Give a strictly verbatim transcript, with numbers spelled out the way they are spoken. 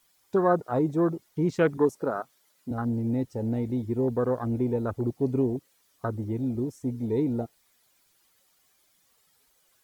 ಇಷ್ಟವಾದ I Jod tea ಶರ್ಟ್ಗೋಸ್ಕರ ನಾನು ನಿನ್ನೆ ಚೆನ್ನೈಲಿ ಇರೋ ಬರೋ ಅಂಗಡಿಲೆಲ್ಲ ಹುಡುಕಿದ್ರೂ ಅದು ಎಲ್ಲೂ ಸಿಗಲೇ ಇಲ್ಲ.